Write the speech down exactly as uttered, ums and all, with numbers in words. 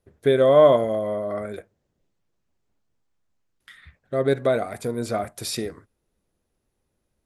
Però Robert Baratheon, esatto, sì.